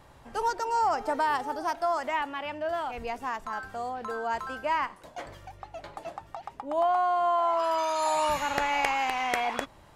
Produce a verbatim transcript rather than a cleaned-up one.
Tunggu, tunggu. Coba satu-satu. Udah, Mariam dulu. Kayak biasa. Satu, dua, tiga. Wow, keren.